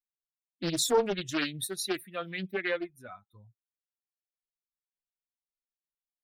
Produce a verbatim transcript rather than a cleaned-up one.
Il sogno di James si è finalmente realizzato.